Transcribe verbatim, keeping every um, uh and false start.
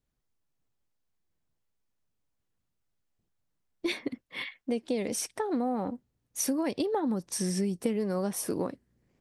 できる。しかも、すごい、今も続いてるのがすごい。